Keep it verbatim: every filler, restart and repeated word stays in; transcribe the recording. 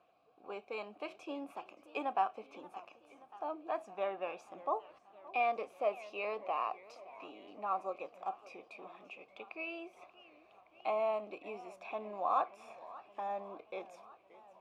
within fifteen seconds, in about fifteen seconds. So that's very, very simple. And it says here that the nozzle gets up to two hundred degrees and it uses ten watts, and it's